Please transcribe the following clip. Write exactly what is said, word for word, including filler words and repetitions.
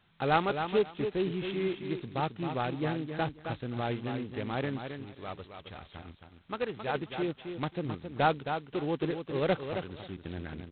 علامت کے تصحیح اس باقی واریان تحت کھسن واجنن بیمارن وابستہ چھ آسان مگر زیادہ چھ متن دگ تو روتل ارخ سۭتۍ ننان